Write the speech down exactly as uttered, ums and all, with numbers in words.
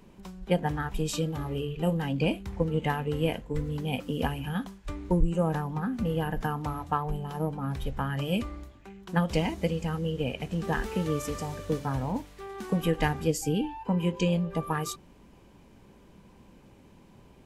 ပြဿနာဖြေရှင်းတာတွေလုပ်နိုင်တဲ့ကွန်ပျူတာတွေရဲ့အကူအညီနဲ့ A I ဟာပိုပြီးတော့တောင်မှနေရာတကာမှာပါဝင်လာတော့မှာဖြစ်ပါတယ်။နောက်တဲ့သတိထားမိတဲ့အဓိကခေတ်ရေးစီကြောင်းတစ်ခုကတော့ကွန်ပျူတာပစ္စည်း computing device